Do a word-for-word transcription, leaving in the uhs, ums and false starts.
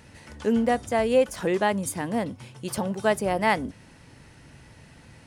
응답자의 절반 이상은 이 정부가 제안한